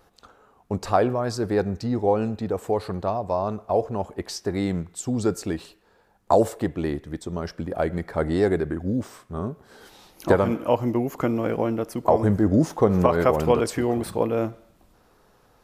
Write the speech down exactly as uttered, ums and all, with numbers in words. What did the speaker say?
Und teilweise werden die Rollen, die davor schon da waren, auch noch extrem zusätzlich aufgebläht, wie zum Beispiel die eigene Karriere, der Beruf. Ne? Der auch, dann, in, auch im Beruf können neue Rollen dazukommen. Auch im Beruf können neue Rollen dazukommen. Fachkraftrolle, Führungsrolle.